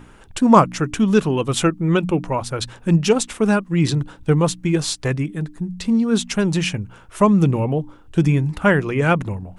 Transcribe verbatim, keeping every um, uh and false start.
too much or too little of a certain mental process, and just for that reason there must be a steady and continuous transition from the normal to the entirely abnormal.